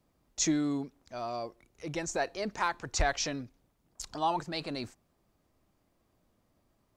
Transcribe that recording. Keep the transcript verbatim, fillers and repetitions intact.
to uh, against that impact protection, along with making a